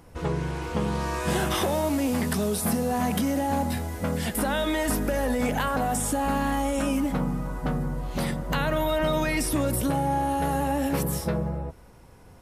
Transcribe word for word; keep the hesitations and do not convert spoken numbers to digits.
Hold me close till I get up. Time is barely on our side. I don't wanna waste what's left.